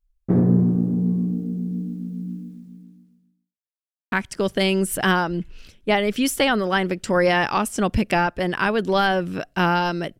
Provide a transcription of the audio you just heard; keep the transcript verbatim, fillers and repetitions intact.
Practical things. Um, yeah, and if you stay on the line, Victoria, Austin will pick up, and I would love um,